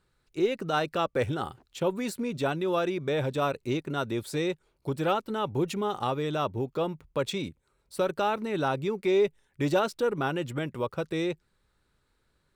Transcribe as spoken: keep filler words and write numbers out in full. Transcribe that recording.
એક દાયકા પહેલાં, છવ્વીસમી જાન્યુઆરી બે હજાર એકના દિવસે, ગુજરાતના ભુજમાં આવેલા ભૂકંપ પછી, સરકારને લાગ્યું કે, ડિઝાસ્ટર મેનેજમેન્ટ વખતે,